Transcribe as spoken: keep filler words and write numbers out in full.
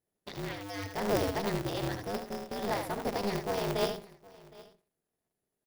À, có người ở nhà thì em ạ, cứ, cứ, cứ là sống theo cá nhân của em đi.